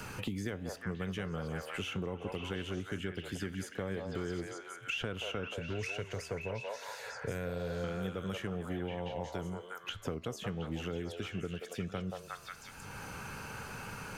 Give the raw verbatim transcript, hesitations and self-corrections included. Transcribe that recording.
Jakich zjawisk my będziemy w przyszłym roku, także jeżeli chodzi o takie zjawiska jakby szersze czy dłuższe czasowo, e, niedawno się mówiło o tym, czy cały czas się mówi, że jesteśmy beneficjentami